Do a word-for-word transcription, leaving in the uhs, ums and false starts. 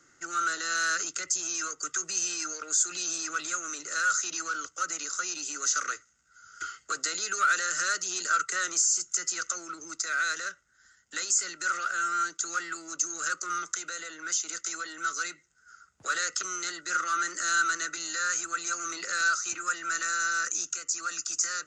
وملائكته وكتبه ورسله واليوم الآخر والقدر خيره وشره. والدليل على هذه الأركان الستة قوله تعالى: ليس البر أن تولوا وجوهكم قبل المشرق والمغرب ولكن البر من آمن بالله واليوم الآخر والملائكة والكتاب